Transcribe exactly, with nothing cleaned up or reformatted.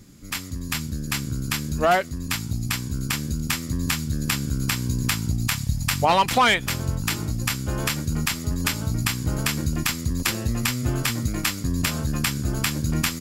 Right? While I'm playing.